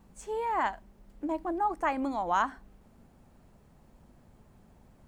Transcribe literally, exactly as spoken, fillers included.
เชี่ยแม็กมันนอกใจมึงเหรอวะ